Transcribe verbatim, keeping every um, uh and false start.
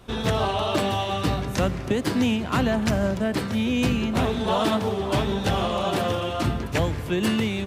ثبتني على هذا الدين الله الله واغفر لي